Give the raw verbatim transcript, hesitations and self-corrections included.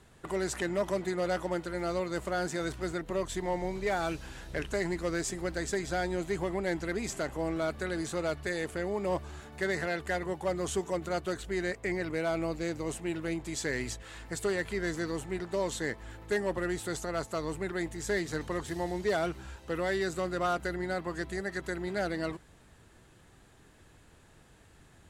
Que no continuará como entrenador de Francia después del próximo Mundial. El técnico de cincuenta y seis años dijo en una entrevista con la televisora T F uno que dejará el cargo cuando su contrato expire en el verano de dos mil veintiséis. Estoy aquí desde dos mil doce, tengo previsto estar hasta dos mil veintiséis, el próximo Mundial, pero ahí es donde va a terminar porque tiene que terminar en algún...